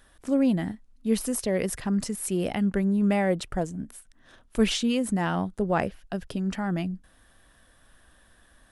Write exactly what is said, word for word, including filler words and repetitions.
Florina, your sister, is come to see and bring you marriage presents, for she is now the wife of King Charming."